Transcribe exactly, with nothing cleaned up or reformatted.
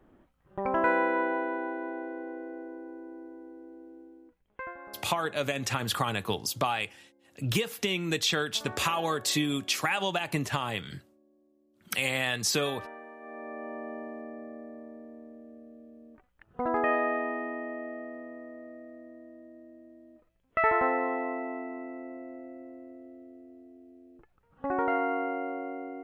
Part of End Times Chronicles by gifting the church the power to travel back in time. And so